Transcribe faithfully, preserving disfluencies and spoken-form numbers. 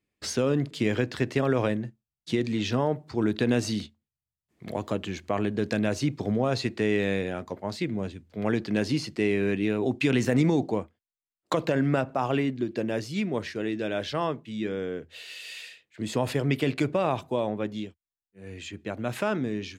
personne qui est retraité en Lorraine, qui aide les gens pour l'euthanasie. Moi, quand je parlais d'euthanasie, pour moi, c'était incompréhensible. Moi, pour moi, l'euthanasie, c'était euh, au pire les animaux, quoi. Quand elle m'a parlé de l'euthanasie, moi, je suis allé dans la chambre, puis euh, je me suis enfermé quelque part, quoi, on va dire. Euh, je vais perdre ma femme, je